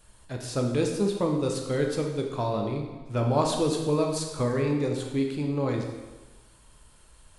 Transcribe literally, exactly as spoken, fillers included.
At some distance from the skirts of the colony, the moss was full of scurrying and squeaking noise.